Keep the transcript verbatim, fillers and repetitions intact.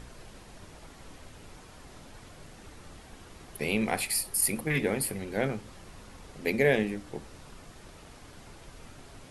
Tem, acho que cinco milhões, se eu não me engano. Bem grande, pô.